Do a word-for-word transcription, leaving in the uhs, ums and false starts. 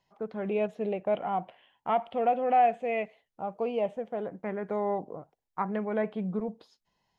तो third year से लेकर आप आप थोड़ा थोड़ा ऐसे आ, कोई ऐसे पहले, पहले तो आपने बोला कि ग्रुप्स